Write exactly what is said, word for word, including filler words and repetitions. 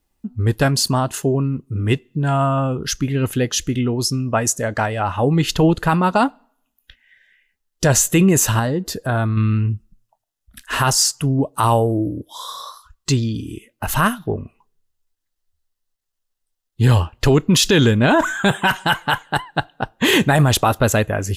mit deinem Smartphone, mit einer Spiegelreflex, spiegellosen, weiß der Geier, hau mich tot Kamera. Das Ding ist halt, ähm, hast du auch die Erfahrung? Ja, Totenstille, ne? Nein, mal Spaß beiseite. Also